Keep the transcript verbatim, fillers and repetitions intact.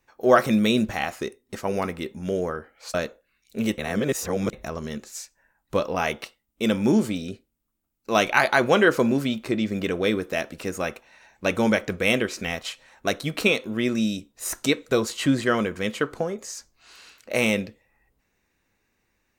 Or I can main path it if I want to get more, but get animated elements. But like in a movie, like I, I wonder if a movie could even get away with that, because like like going back to Bandersnatch, like you can't really skip those choose your own adventure points. And